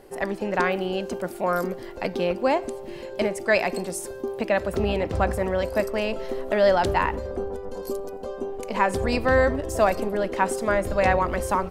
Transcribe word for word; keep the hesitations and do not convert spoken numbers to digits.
It's everything that I need to perform a gig with, and it's great. I can just pick it up with me and it plugs in really quickly. I really love that. It has reverb, so I can really customize the way I want my song